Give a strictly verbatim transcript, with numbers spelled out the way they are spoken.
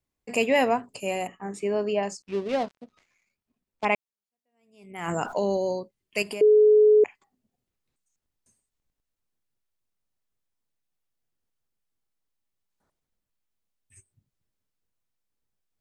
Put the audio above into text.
que llueva, que han sido días lluviosos, para que no te dañe nada o te quede.